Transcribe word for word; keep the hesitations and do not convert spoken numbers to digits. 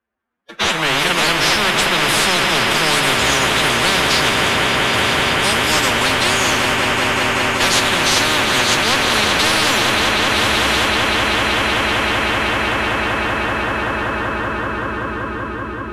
And I'm sure it's been a focal point of your convention. But what do we do? As consumers, what do we do?